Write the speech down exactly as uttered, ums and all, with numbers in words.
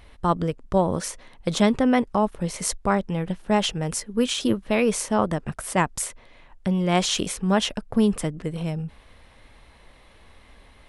public balls, a gentleman offers his partner refreshments which she very seldom accepts, unless she is much acquainted with him.